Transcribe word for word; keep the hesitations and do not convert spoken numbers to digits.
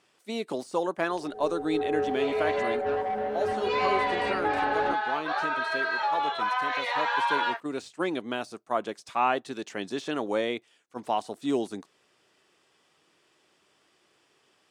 vehicles, solar panels, and other green energy manufacturing also posed concerns for Governor Brian Kemp and state Republicans. Kemp has helped the state recruit a string of massive projects tied to the transition away from fossil fuels, including